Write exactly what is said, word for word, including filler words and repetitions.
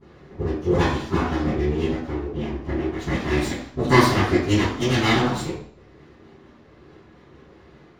cultural, forma de vida también, también pues hay que gustarse la Argentina en enero, sí.